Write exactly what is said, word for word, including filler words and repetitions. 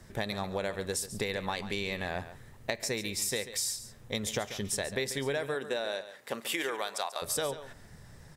depending on whatever this data might be in a x eighty-six instruction set, basically whatever the computer runs off of. So